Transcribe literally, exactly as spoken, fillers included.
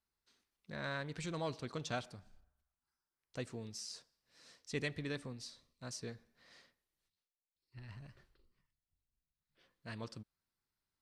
Eh, mi è piaciuto molto il concerto. Typhoons. Sì, ai tempi di Typhoons. Ah sì. Eh, è molto bello.